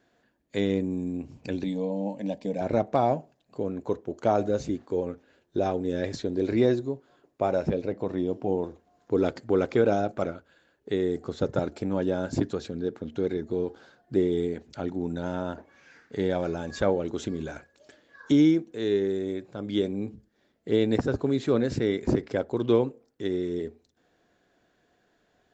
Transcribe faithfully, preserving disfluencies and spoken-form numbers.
en el río, en la quebrada Rapao, con Corpo Caldas y con la unidad de gestión del riesgo para hacer el recorrido por, por, la, por la quebrada para eh, constatar que no haya situaciones de pronto de riesgo de alguna eh, avalancha o algo similar. Y eh, también en estas comisiones se, se acordó eh,